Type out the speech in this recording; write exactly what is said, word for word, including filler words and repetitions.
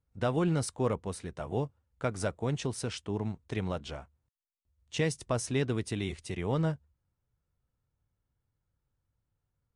довольно скоро после того, как закончился штурм Тремладжа. Часть последователей Ихтириона